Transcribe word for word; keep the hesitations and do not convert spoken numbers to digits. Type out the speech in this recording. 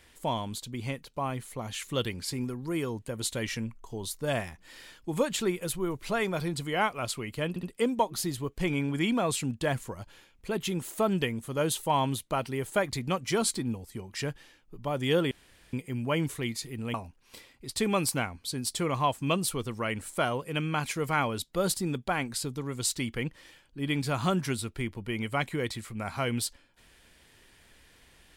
farms to be hit by flash flooding, seeing the real devastation caused there. Well, virtually as we were playing that interview out last weekend, inboxes were pinging with emails from DEFRA pledging funding for those farms badly affected, not just in North Yorkshire, but by the early in Wainfleet in Lincoln. It's two months now since two and a half months' worth of rain fell in a matter of hours, bursting the banks of the River Steeping, leading to hundreds of people being evacuated from their homes.